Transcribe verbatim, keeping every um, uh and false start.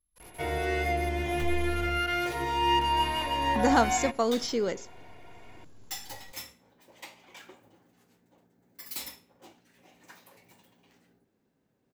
Да, все получилось.